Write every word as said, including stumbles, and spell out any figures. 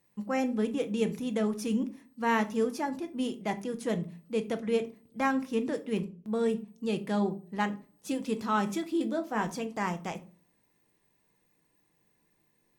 quen với địa điểm thi đấu chính và thiếu trang thiết bị đạt tiêu chuẩn để tập luyện đang khiến đội tuyển bơi, nhảy cầu, lặn chịu thiệt thòi trước khi bước vào tranh tài tại